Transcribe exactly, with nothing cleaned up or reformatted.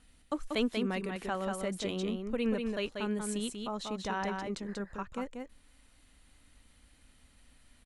"Oh, thank, oh, thank you, my you, good, my good fellow," fellow said Jane, Jane putting, putting the plate, the plate on the seat while she dived, dived into her pocket. pocket.